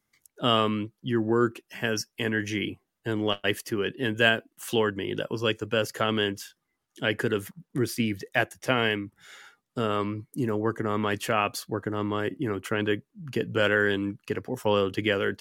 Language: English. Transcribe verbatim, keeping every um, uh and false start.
um, your work has energy and life to it. And that floored me. That was like the best comment I could have received at the time. Um, you know, working on my chops, working on my, you know, trying to get better and get a portfolio together